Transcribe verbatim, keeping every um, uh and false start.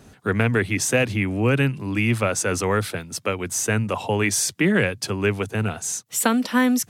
Remember, he said he wouldn't leave us as orphans, but would send the Holy Spirit to live within us. Sometimes